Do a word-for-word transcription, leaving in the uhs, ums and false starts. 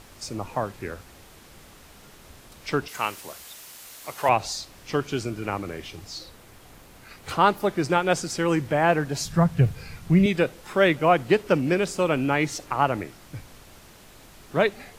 It's in the heart here. Church conflict across churches and denominations. Conflict is not necessarily bad or destructive. We need to pray, God, get the Minnesota nice out of me. Right?